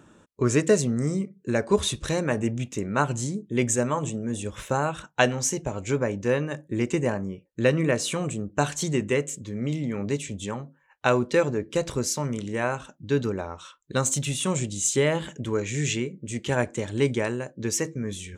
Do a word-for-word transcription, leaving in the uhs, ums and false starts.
Aux États-Unis, la Cour suprême a débuté mardi l'examen d'une mesure phare annoncée par Joe Biden l'été dernier, l'annulation d'une partie des dettes de millions d'étudiants à hauteur de quatre cents milliards de dollars. L'institution judiciaire doit juger du caractère légal de cette mesure.